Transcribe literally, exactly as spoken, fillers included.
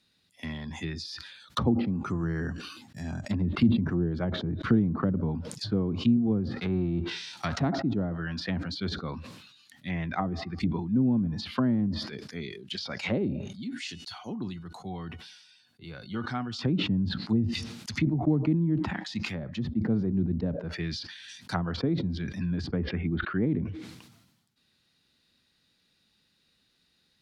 and his coaching career uh, and his teaching career is actually pretty incredible. So he was a, a taxi driver in San Francisco. And obviously the people who knew him and his friends, they, they were just like, hey, you should totally record yeah, your conversations with the people who are getting your taxi cab, just because they knew the depth of his conversations in the space that he was creating.